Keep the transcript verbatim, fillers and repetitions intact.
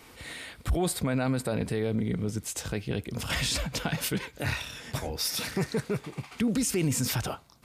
Prost, mein Name ist Daniel Täger, mir gegenüber sitzt Recki Reck im Freistaat Eifel. Prost. Du bist wenigstens Vater.